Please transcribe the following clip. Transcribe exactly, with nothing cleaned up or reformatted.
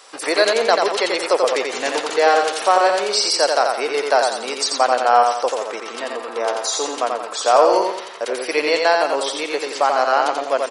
Ivelany namotika ny fitaovam-piadiana nukleary farany sisa tavela Etats-Unis tsy manana fitaovam-piadiana nukleary tsony manoko izao ireo firenena nanaosy ny ilay fifanarahana momba